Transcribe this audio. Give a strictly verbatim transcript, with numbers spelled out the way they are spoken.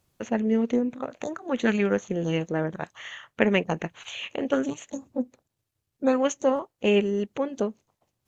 Pues al mismo tiempo, tengo muchos libros sin leer, la verdad, pero me encanta. Entonces, me gustó el punto